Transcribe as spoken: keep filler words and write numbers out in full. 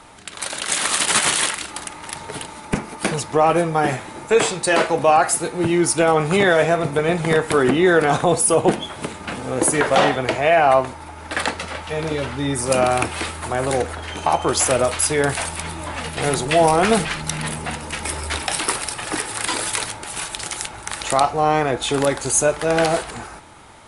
Just brought in my fishing tackle box that we use down here. I haven't been in here for a year now, so I'm going to see if I even have any of these, uh, my little popper setups here. There's one. Trot line, I'd sure like to set that.